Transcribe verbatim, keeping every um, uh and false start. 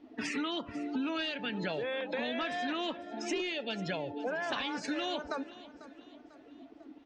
लो lawyer बन जाओ, commerce लो CA बन जाओ, साइंस लो